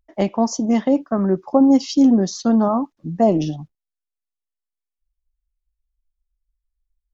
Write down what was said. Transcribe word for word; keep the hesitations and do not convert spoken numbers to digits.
est considéré comme le premier film sonore belge.